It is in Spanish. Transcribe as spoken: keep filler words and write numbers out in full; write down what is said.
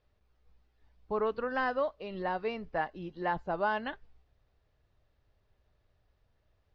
Por otro lado, en La Venta y La Sabana.